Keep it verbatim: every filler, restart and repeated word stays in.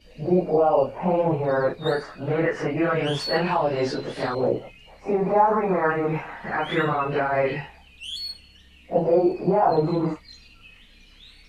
deep well of pain here that's made it so you don't even spend holidays with the family. So your dad remarried after your mom died. And they, yeah, they do